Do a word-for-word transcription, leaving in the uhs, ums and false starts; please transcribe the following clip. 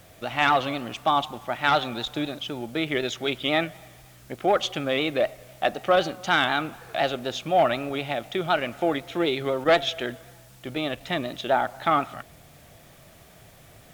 the housing and responsible for housing the students who will be here this weekend, reports to me that at the present time, as of this morning, we have two hundred forty-three who are registered to be in attendance at our conference.